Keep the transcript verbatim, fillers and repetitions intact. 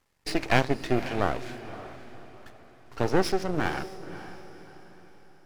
basic attitude to life. Because this is a man